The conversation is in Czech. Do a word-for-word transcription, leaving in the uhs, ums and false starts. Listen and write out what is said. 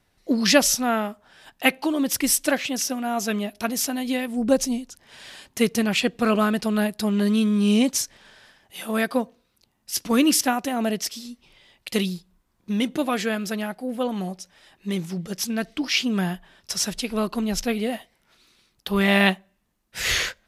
úžasná, ekonomicky strašně silná země. Tady se neděje vůbec nic. Ty, ty naše problémy, to, ne, to není nic. Jo, jako Spojený státy americký, který my považujeme za nějakou velmoc, my vůbec netušíme, co se v těch velkoměstech děje. To je...